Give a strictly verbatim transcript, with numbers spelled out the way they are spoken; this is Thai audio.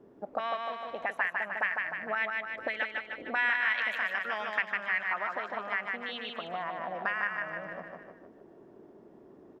แล้วก็เอกสารต่างๆว่าเคยรับว่าเอกสารรับรองการทำงานค่ะว่าเคยทำงานที่นี่มีผลงานอะไรบ้าง